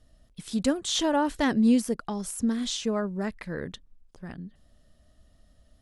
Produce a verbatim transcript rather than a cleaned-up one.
If you don't shut off that music, I'll smash your record, threatened.